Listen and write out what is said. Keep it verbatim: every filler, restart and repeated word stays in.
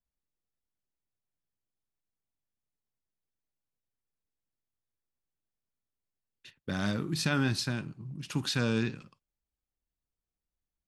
Bah, ça, ça, je trouve que ça,